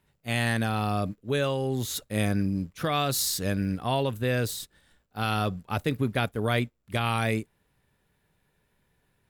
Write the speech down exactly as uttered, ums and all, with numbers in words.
and uh, wills and trusts and all of this. Uh, I think we've got the right guy.